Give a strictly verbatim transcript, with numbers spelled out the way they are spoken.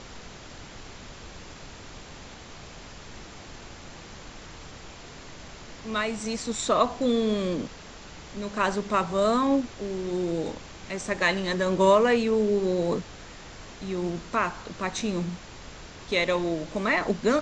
Mas isso só com, no caso, o pavão, o, essa galinha da Angola e o, e o pato, o patinho, que era o, como é? O gan,